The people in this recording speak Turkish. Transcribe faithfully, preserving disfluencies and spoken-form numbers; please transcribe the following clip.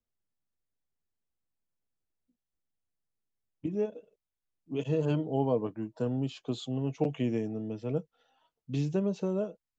Bir de ve he hem o var bak, yüklenmiş kısmını çok iyi değindin mesela. Bizde mesela